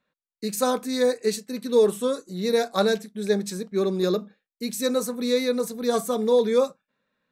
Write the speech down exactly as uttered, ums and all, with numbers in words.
X artı y eşittir iki doğrusu. Yine analitik düzlemi çizip yorumlayalım. X yerine sıfır, y yerine sıfır yazsam ne oluyor?